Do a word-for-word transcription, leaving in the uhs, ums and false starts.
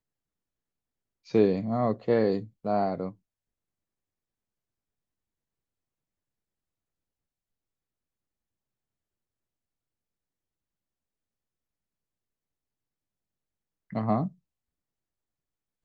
Sí, ah, ok, claro. Ajá.